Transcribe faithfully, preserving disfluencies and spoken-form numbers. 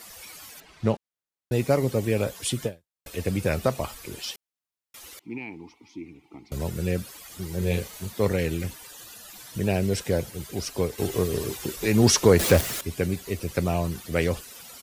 No, ei tarkoita vielä sitä, että mitään tapahtuisi. Minä en usko siihen, että kansa no, menee, menee toreille. Minä en myöskään usko, en usko että, että, että tämä, on, tämä johtaa